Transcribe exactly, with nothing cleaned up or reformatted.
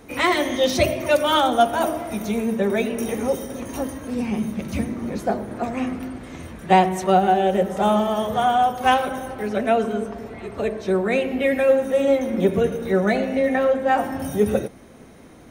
And just shake them all about. You do the reindeer hokey pokey and you turn yourself around. That's what it's all about. Here's our noses. You put your reindeer nose in, you put your reindeer nose out. You put